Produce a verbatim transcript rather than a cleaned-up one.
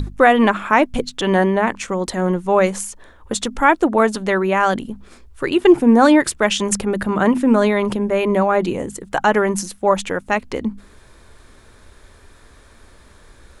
read in a high-pitched and unnatural tone of voice, which deprived the words of their reality, for even familiar expressions can become unfamiliar and convey no ideas if the utterance is forced or affected.